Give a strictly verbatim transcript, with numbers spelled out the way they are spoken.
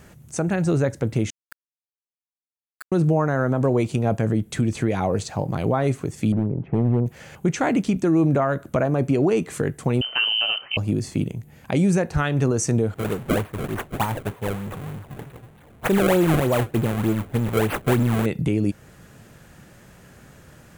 sometimes those expectations. When I was born, I remember waking up every two to three hours to help my wife with feeding and changing. We tried to keep the room dark, but I might be awake for twenty minutes while he was feeding. I used that time to listen to class recordings. Similarly, my wife began doing Pinterest thirty minute daily